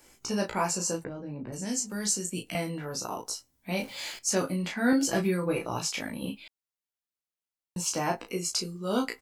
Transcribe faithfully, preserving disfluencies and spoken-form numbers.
to the process of building a business versus the end result, right? So in terms of your weight loss journey, the step is to look